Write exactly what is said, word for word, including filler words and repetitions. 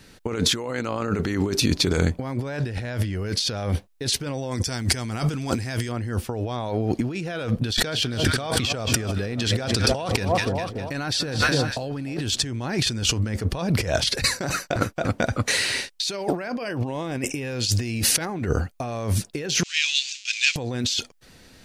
What a joy and honor to be with you today. Well, I'm glad to have you. It's uh, it's been a long time coming. I've been wanting to have you on here for a while. We had a discussion at the coffee shop the other day and just got to talking. And I said, well, all we need is two mics and this would make a podcast. So Rabbi Ron is the founder of Israel Benevolence